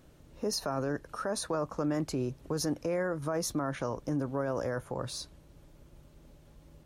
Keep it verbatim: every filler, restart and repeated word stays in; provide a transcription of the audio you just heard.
His father, Cresswell Clementi, was an Air Vice Marshal in the Royal Air Force.